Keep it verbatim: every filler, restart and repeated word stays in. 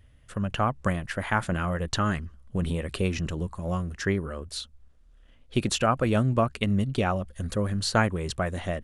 from a top branch for half an hour at a time when he had occasion to look along the tree roads. He could stop a young buck in mid-gallop and throw him sideways by the head.